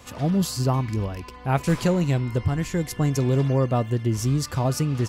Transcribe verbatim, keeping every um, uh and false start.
almost zombie-like. After killing him, the Punisher explains a little more about the disease causing the